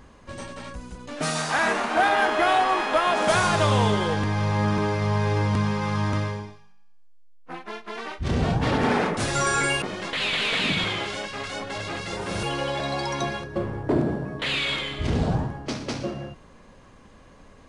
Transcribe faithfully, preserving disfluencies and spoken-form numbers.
And there goes the battle!